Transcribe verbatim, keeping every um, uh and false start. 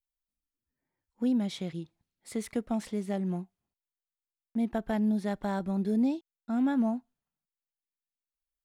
Oui, ma chérie, c'est ce que pensent les Allemands. Mais papa ne nous a pas abandonnés, hein, maman ?